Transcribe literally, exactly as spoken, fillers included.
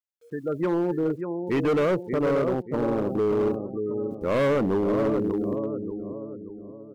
C'est de la viande et de la salade ensemble. Cano.